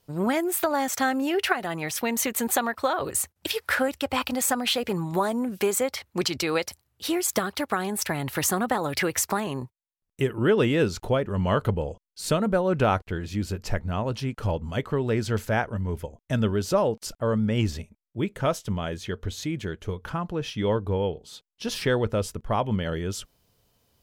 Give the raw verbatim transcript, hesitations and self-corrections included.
When's the last time you tried on your swimsuits and summer clothes? If you could get back into summer shape in one visit, would you do it? Here's Doctor Brian Strand for Sonobello to explain. It really is quite remarkable. Sonobello doctors use a technology called microlaser fat removal, and the results are amazing. We customize your procedure to accomplish your goals. Just share with us the problem areas